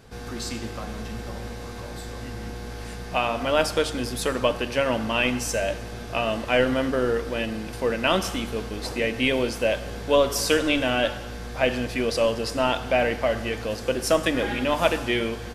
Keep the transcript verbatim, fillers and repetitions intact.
preceded by engine development work also. Mm-hmm. uh, my last question is sort of about the general mindset. Um, I remember when Ford announced the EcoBoost, the idea was that, well, it's certainly not hydrogen fuel cells, it's not battery-powered vehicles, but it's something that we know how to do.